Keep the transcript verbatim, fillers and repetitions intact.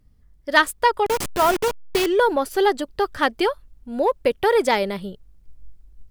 ରାସ୍ତାକଡ଼ ଷ୍ଟଲ୍‌ର ତେଲ ମସଲାଯୁକ୍ତ ଖାଦ୍ୟ ମୋ ପେଟରେ ଯାଏନାହିଁ।